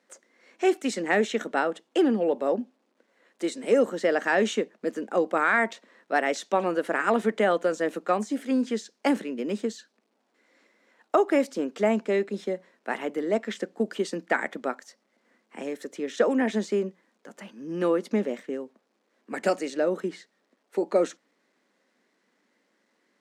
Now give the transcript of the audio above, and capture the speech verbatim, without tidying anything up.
heeft hij zijn huisje gebouwd in een holle boom. Het is een heel gezellig huisje met een open haard, waar hij spannende verhalen vertelt aan zijn vakantievriendjes en vriendinnetjes. Ook heeft hij een klein keukentje waar hij de lekkerste koekjes en taarten bakt. Hij heeft het hier zo naar zijn zin dat hij nooit meer weg wil. Maar dat is logisch. Voor Koos